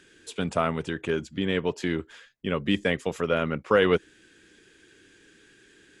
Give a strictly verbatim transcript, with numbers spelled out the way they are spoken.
spend time with your kids, being able to, you know, be thankful for them and pray with